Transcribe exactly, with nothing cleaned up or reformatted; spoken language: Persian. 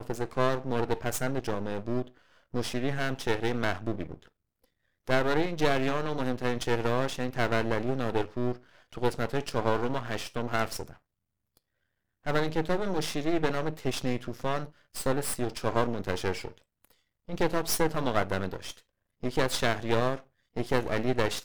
محافظه‌کار مورد پسند جامعه بود، مشیری هم چهره محبوبی بود. درباره این جریان و مهمترین چهره‌هاش یعنی تولیعلی و نادرپور تو قسمت‌های چهارم و هشتم حرف زدم. اولین کتاب مشیری به نام تشنه طوفان سال سی و چهار منتشر شد. این کتاب سه تا مقدمه داشت. یکی از شهریار، یکی از علی دشتی